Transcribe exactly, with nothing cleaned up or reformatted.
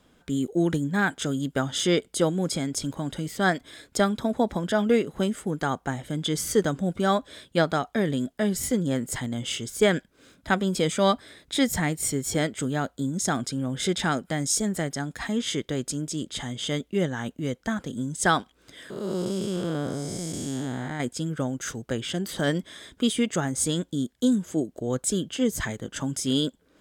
比乌林纳周一表示，就目前情况推算，将通货膨胀率恢复到 百分之四 的目标要到二零二四年才能实现。他并且说，制裁此前主要影响金融市场，但现在将开始对经济产生越来越大的影响。金融储备生存，必须转型以应付国际制裁的冲击。